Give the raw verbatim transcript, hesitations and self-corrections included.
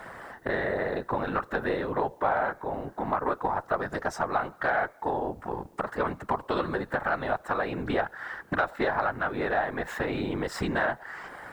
eh, con el norte de Europa, con, con Marruecos a través de Casablanca, con, por, prácticamente por todo el Mediterráneo hasta la India, gracias a las navieras M C I y Messina.